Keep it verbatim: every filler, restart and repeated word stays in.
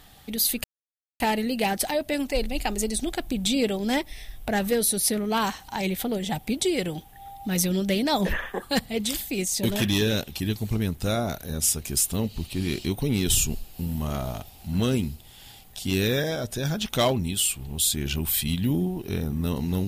filhos ficarem ligados. Aí eu perguntei a ele, vem cá, mas eles nunca pediram, né, para ver o seu celular? Aí ele falou, já pediram, mas eu não dei não. É difícil, eu né? Eu queria, queria complementar essa questão, porque eu conheço uma mãe que é até radical nisso, ou seja, o filho é, não, não